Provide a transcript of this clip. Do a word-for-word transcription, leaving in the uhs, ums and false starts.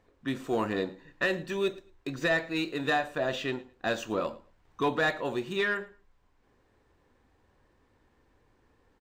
beforehand and do it exactly in that fashion as well. Go back over here